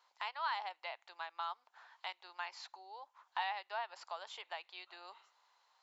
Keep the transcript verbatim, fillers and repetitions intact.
I know I have debt to my mum and to my school I don't have a scholarship like you do